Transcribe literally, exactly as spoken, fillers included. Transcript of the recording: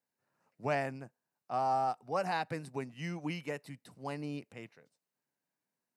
when uh, what happens when you we get to twenty patrons.